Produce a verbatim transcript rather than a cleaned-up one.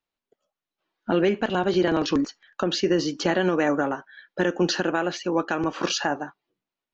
El vell parlava girant els ulls, com si desitjara no veure-la, per a conservar la seua calma forçada.